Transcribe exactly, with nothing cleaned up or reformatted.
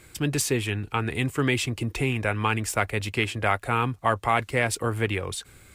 decision on the information contained on mining stock education dot com, our podcasts, or videos.